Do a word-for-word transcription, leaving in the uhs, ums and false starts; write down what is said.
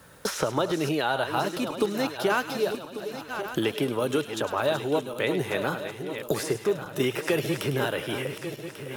समझ नहीं आ रहा कि तुमने क्या किया, लेकिन वह जो चबाया हुआ पेन है ना, उसे तो देखकर ही घिना रही है।